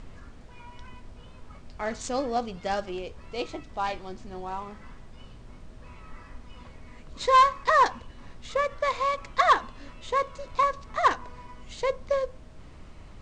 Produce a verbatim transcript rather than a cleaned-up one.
are so lovey-dovey. They should fight once in a while. Shut up! Shut the heck up! Shut the F up! Shut the...